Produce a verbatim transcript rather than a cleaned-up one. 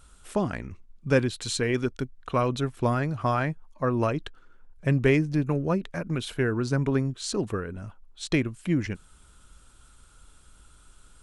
fine. That is to say that the clouds are flying high, are light, and bathed in a white atmosphere resembling silver in a state of fusion.